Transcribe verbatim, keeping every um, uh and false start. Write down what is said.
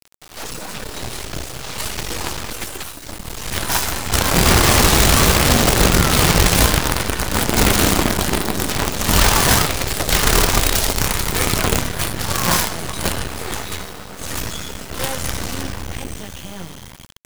Pentakill.